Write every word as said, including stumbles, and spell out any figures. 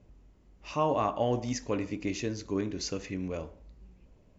how are all these qualifications going to serve him well